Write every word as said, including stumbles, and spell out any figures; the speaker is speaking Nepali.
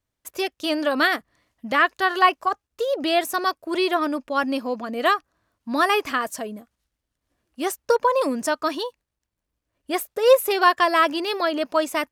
स्वास्थ्य केन्द्रमा डाक्टरलाई कति बेरसम्म कुरिरहनु पर्ने हो भनेर मलाई थाहा छैन। यस्तो पनि हुन्छ कहीँ? यस्तै सेवाका लागि नै मैले पैसा